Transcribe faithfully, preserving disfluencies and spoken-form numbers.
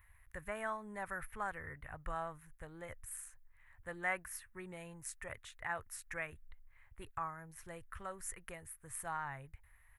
The veil never fluttered above the lips. The legs remained stretched out straight. The arms lay close against the side.